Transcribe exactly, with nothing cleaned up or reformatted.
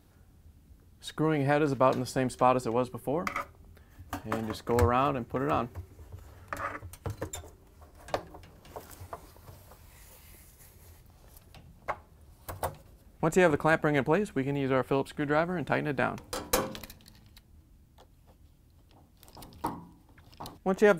Screwing head is about in the same spot as it was before. And just go around and put it on. Once you have the clamp ring in place, we can use our Phillips screwdriver and tighten it down. Once you have